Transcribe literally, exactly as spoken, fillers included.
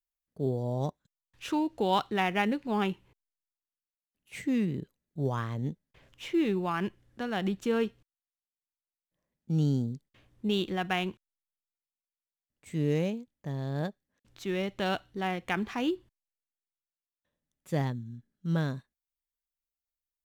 Quốc. 出國 là ra nước ngoài. 去玩. 去玩 đó là đi chơi. Nì. Nì là bạn. 覺得. 覺得 là cảm thấy. 怎麼.